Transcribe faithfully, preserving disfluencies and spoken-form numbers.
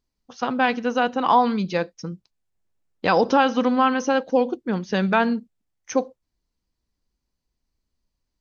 Sen belki de zaten almayacaktın. Ya o tarz durumlar mesela korkutmuyor mu seni? Ben çok